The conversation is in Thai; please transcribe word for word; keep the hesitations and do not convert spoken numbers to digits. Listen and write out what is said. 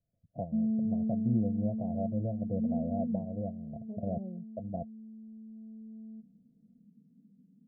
ของหนังซอมบี้อะไรเงี้ยกว่าเพราะในเรื่องมันเดินไหวครับบางเรื่องแบบเป็นแบบ